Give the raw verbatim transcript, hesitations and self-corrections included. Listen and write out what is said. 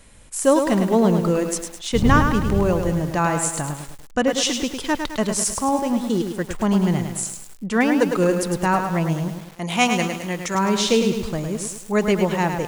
Silk and woolen goods should not be boiled in the dye stuff, but it should be kept at a scalding heat for twenty minutes. Drain the goods without wringing and hang them in a dry, shady place where they will have the